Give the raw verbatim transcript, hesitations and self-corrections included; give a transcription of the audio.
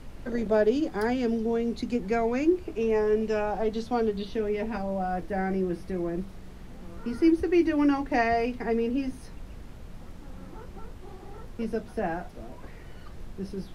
Everybody, I am going to get going, and uh, I just wanted to show you how uh, Donnie was doing. He seems to be doing okay. I mean, he's he's upset, but this is